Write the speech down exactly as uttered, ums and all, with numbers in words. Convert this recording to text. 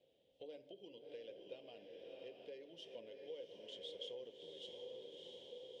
Olen puhunut teille tämän, ettei uskonne koetuksessa sortuisi.